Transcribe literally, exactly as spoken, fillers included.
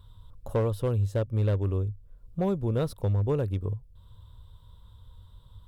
খৰচৰ হিচাপ মিলাবলৈ মই বোনাছ কমাব লাগিব।